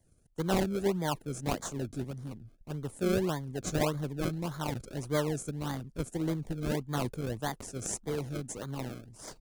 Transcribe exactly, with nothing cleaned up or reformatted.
The name of the moth was naturally given him, and before long the child had won the heart as well as the name of the limping old maker of axes, spearheads and arrows.